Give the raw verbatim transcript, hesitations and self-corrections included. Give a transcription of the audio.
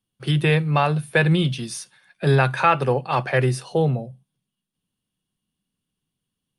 Rapide malfermiĝis; el la kadro aperis homo.